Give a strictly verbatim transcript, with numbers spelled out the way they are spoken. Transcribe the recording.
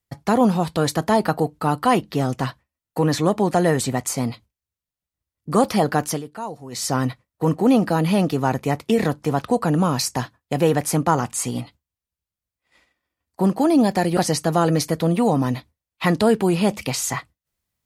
tarunhohtoista taikakukkaa kaikkialta, kunnes lopulta löysivät sen. Gothel katseli kauhuissaan, kun kuninkaan henkivartijat irrottivat kukan maasta ja veivät sen palatsiin. Kun kuningatar juosesta valmistetun juoman, hän toipui hetkessä.